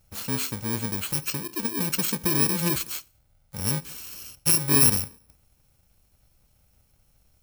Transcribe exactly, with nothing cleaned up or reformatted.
assista dúvidas frequentes e realmente superar os riscos. Tá? Agora,